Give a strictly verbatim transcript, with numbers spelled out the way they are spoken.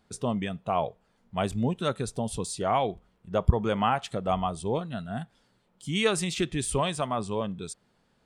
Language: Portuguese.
questão ambiental, mas muito da questão social e da problemática da Amazônia, né, que as instituições amazônicas